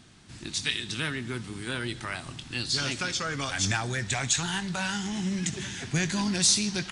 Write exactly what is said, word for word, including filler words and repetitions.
It's, it's very good. We're very proud. Yes, yes thanks you. very much. And now we're Deutschland bound. We're going to see the